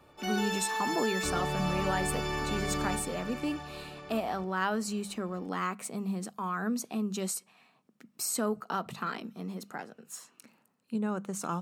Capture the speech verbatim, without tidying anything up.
when you just humble yourself and realize that Jesus Christ did everything, it allows you to relax in his arms and just soak up time in his presence. You know what this